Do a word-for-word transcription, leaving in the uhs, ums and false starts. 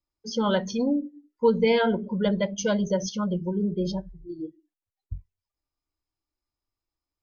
version latine posèrent le problème d'actualisation des volumes déjà publiés.